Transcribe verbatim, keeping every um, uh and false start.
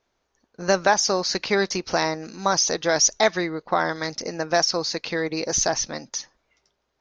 The Vessel Security Plan must address every requirement in the Vessel Security Assessment.